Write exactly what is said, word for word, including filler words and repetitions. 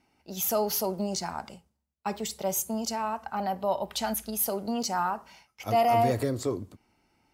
jsou soudní řády. Ať už trestní řád, anebo občanský soudní řád, které... A, a v jakém jsou...